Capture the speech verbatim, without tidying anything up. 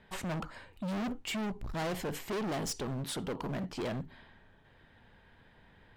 Hoffnung, YouTube-reife Fehlleistungen zu dokumentieren.